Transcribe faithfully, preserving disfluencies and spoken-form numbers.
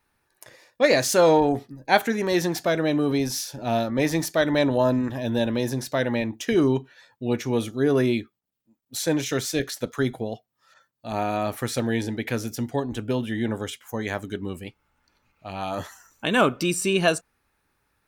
Well, yeah, so after the Amazing Spider-Man movies, uh, Amazing Spider-Man one and then Amazing Spider-Man two, which was really Sinister Six, the prequel, uh, for some reason, because it's important to build your universe before you have a good movie. Uh, I know, D C has